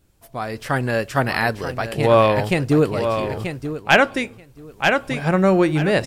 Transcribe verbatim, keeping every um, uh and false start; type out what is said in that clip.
by trying to trying to ad lib. I can't. Whoa. I can't do it like you. I can't do it. Like I don't think. I don't think. I don't know what you missed.